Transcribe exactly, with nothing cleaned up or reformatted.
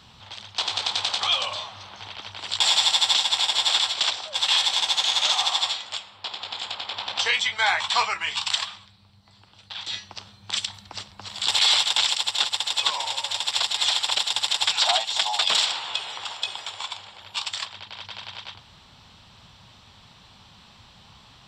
Changing mag, cover me.